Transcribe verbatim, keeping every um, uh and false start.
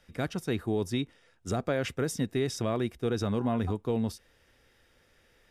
káčacej chôdzi zapájaš presne tie svaly, ktoré za normálnych okolností